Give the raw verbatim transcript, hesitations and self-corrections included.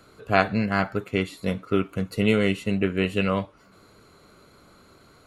The patent applications include continuation, divisional